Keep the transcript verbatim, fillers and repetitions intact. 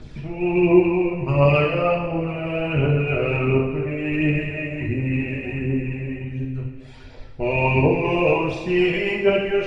Sing and you